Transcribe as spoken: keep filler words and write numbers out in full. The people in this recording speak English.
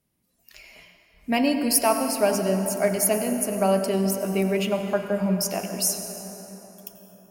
Many Gustavus residents are descendants and relatives of the original Parker homesteaders.